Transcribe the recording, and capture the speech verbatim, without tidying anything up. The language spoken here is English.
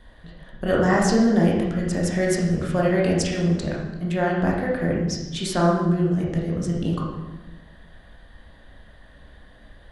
But at last in the night the princess heard something flutter against her window, and drawing back her curtains, she saw in the moonlight that it was an eagle.